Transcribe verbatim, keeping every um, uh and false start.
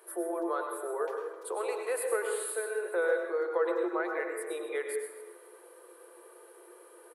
four one four. So only this person, uh, according to my credit scheme, gets